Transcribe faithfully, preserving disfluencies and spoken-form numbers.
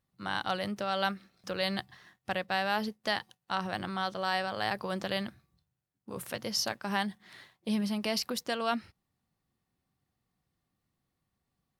Mä olin tuolla, tulin pari päivää sitten Ahvenanmaalta laivalla ja kuuntelin buffetissa kahden ihmisen keskustelua.